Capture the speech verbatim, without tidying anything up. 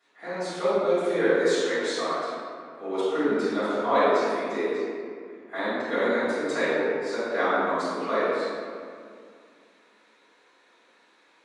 Hans felt no fear at this strange sight, or was prudent enough to hide it if he did, and, going up to the table, sat down amongst the players.